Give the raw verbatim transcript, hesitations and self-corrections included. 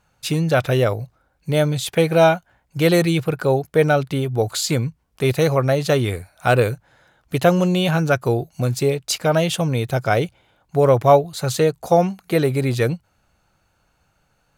फिन जाथायाव, नेम सिफायग्रा गेलेगिरिफोरखौ पेनाल्टी बक्ससिम दैथायहरनाय जायो आरो बिथांमोननि हान्जाखौ मोनसे थिखानाय समनि थाखाय बरफाव सासे खम गेलेगिरिजों